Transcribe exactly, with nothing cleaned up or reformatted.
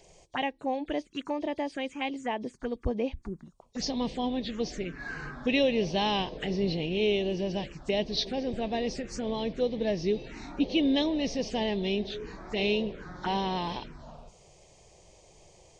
para compras e contratações realizadas pelo poder público. Isso é uma forma de você priorizar as engenheiras, as arquitetas que fazem um trabalho excepcional em todo o Brasil e que não necessariamente têm a